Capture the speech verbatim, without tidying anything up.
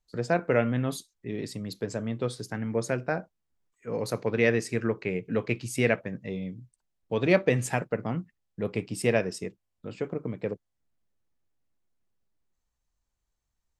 expresar, pero al menos eh, si mis pensamientos están en voz alta, o sea, podría decir lo que, lo que quisiera, eh, podría pensar, perdón, lo que quisiera decir. Entonces yo creo que me quedo.